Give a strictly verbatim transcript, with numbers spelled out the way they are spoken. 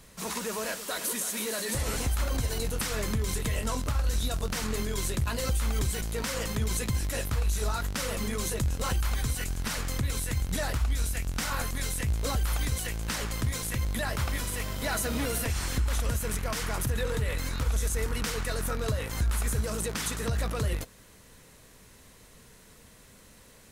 Pokud je voda, tak si svý rady nebyl. Nic pro mě není to tvoje music, je jenom pár lidí a potom je music. A nejlepší music je moje music, krev v mých žilách, to je music. Life music, hype music, graj music, hard music, life music, hype music, graj music, já jsem music. Tohle jsem říkal rukám z té diliny, protože se jim líbily Kelly Family. Vždycky jsem měl hrozně píči tyhle kapely.